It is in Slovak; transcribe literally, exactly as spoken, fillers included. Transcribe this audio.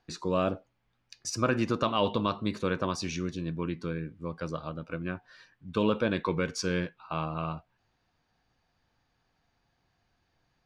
skolár. Smrdí to tam automatmi, ktoré tam asi v živote neboli, to je veľká záhada pre mňa. Dolepené koberce a